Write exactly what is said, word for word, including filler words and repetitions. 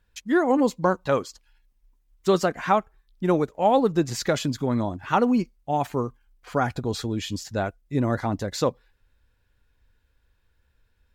you're almost burnt toast. So it's like, how, you know, with all of the discussions going on, how do we offer practical solutions to that in our context? So